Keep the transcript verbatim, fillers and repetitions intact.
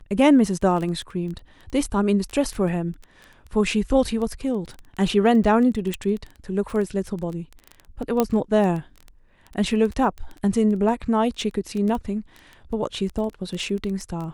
Again Missus Darling screamed, this time in distress for him, for she thought he was killed, and she ran down into the street to look for his little body, but it was not there. And she looked up, and in the black night she could see nothing but what she thought was a shooting star.